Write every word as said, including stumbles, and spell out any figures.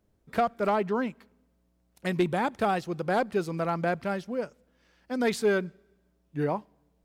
cup that I drink and be baptized with the baptism that I'm baptized with? And they said, yeah.